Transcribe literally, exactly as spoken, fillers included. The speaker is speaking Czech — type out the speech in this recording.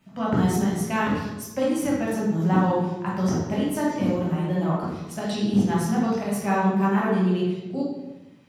Platné es em es ká s päťdesiat percent zľavou, a to za tridsať eur na jeden rok. Stačí ísť na es em e bodka es ká lomka narodeniny ku